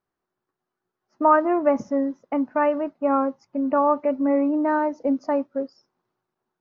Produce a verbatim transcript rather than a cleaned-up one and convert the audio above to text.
Smaller vessels and private yachts can dock at marinas in Cyprus.